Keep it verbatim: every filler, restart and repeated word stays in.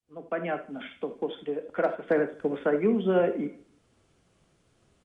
Ну, понятно, что после краха Советского Союза и